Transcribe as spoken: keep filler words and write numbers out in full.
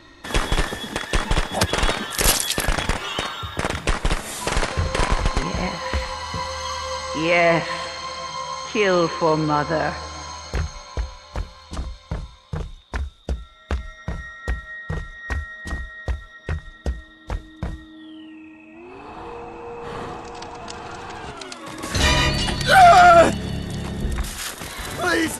Yes, kill for mother. Ah! Please,